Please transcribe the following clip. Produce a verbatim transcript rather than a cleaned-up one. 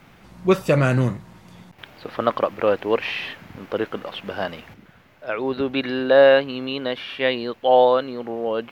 والثمانون. سوف نقرأ برواية ورش من طريق الأصبهاني. أعوذ بالله من الشيطان الرجيم.